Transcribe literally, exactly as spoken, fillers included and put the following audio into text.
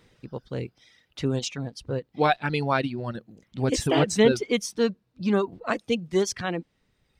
people play two instruments. But why? I mean, why do you want it? What's it's the? What's vent- the? It's the. You know, I think this kind of